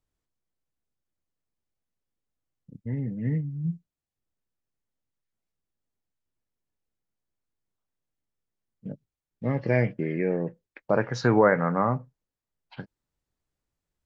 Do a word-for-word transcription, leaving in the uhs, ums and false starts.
Mm, No, no, tranqui, yo, para que soy bueno, ¿no?